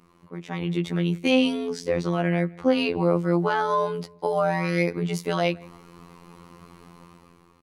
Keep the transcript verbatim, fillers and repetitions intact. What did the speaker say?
we're trying to do too many things, there's a lot on our plate, we're overwhelmed, or we just feel like